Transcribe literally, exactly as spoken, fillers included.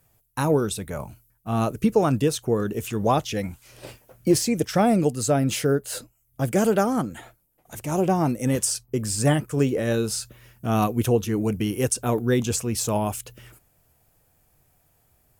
hours ago. Uh, the people on Discord, if you're watching, you see the triangle design shirt. I've got it on. I've got it on, and it's exactly as uh, we told you it would be. It's outrageously soft.